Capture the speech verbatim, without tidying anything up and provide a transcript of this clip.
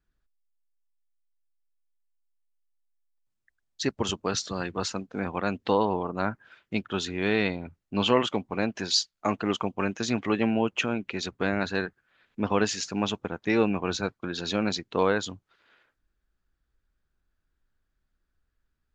Sí, por supuesto, hay bastante mejora en todo, ¿verdad? Inclusive, no solo los componentes, aunque los componentes influyen mucho en que se puedan hacer mejores sistemas operativos, mejores actualizaciones y todo eso.